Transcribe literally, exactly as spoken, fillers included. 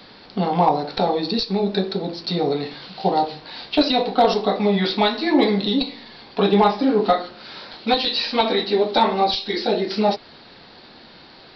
малой октавы. Здесь мы вот это вот сделали аккуратно. Сейчас я покажу, как мы ее смонтируем, и продемонстрирую, как. Значит, смотрите, вот там у нас штырь садится на